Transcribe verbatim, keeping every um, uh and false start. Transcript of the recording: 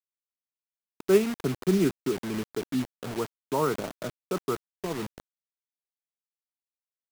Spain continued to administer East and West Florida as separate provinces.